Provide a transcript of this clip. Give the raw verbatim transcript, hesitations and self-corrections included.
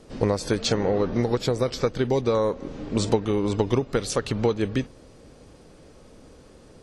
U nastavit ćemo, mnogo će nam znači ta tri boda zbog, zbog grupe, jer svaki bod je bit.